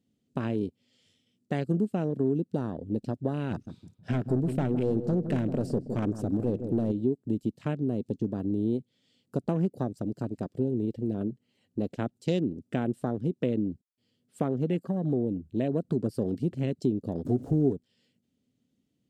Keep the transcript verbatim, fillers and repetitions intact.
ไปแต่คุณผู้ฟังรู้หรือเปล่านะครับว่าหากคุณผู้ฟังเองต้องการประสบความสำเร็จในยุคดิจิทัลในปัจจุบันนี้ก็ต้องให้ความสำคัญกับเรื่องนี้ทั้งนั้นนะครับเช่นการฟังให้เป็นฟังให้ได้ข้อมูลและวัตถุประสงค์ที่แท้จริงของผู้พูด